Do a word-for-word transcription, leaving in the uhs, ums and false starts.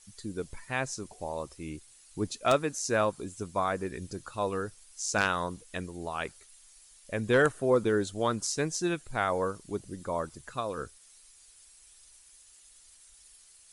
to the passive quality, which of itself is divided into color, sound, and the like. And therefore there is one sensitive power with regard to color.